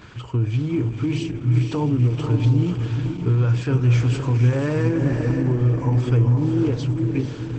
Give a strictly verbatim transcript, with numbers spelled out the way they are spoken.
Notre vie, en plus, du temps de notre vie, euh, à faire des choses qu'on aime, ou euh, en famille, à s'occuper